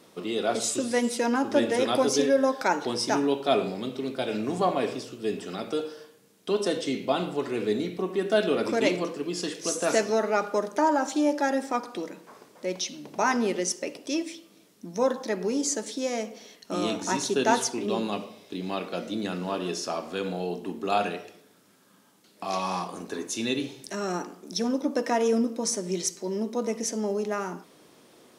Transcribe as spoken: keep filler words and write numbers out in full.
Era subvenționată, subvenționată de Consiliul de Local. Consiliul da. Local. În momentul în care nu va mai fi subvenționată, toți acei bani vor reveni proprietarilor, adică Corect. Ei vor trebui să-și plătească. Se vor raporta la fiecare factură. Deci banii respectivi vor trebui să fie uh, Există achitați riscul, prin... doamna primar, ca din ianuarie să avem o dublare a întreținerii? Uh, e un lucru pe care eu nu pot să vi-l spun. Nu pot decât să mă uit la